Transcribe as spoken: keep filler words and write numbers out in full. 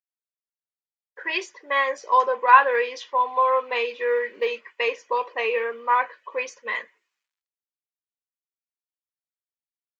Christman's older brother is former Major League Baseball player Mark Christman.